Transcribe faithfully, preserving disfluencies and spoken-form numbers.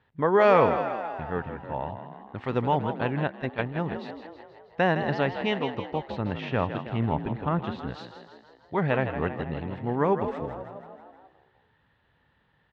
"Moreau!" I heard him call, and for the moment I do not think I noticed. Then, as I handled the books on the shelf, it came up in consciousness. Where had I heard the name of Moreau before?